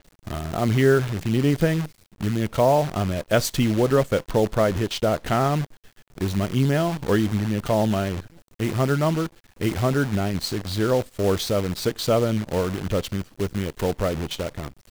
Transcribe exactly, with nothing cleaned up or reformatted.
Uh, I'm here. If you need anything, give me a call. I'm at s t woodruff at pro pride hitch dot com is my email, or you can give me a call on my eight hundred number, eight hundred, nine six zero, four seven six seven, or get in touch with me at pro pride hitch dot com.